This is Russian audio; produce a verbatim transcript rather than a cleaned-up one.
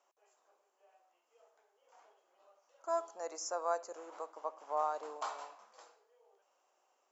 как нарисовать рыбок в аквариуме